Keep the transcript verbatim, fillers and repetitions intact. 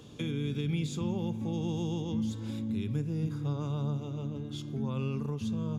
De mis ojos que me dejas cual rosa.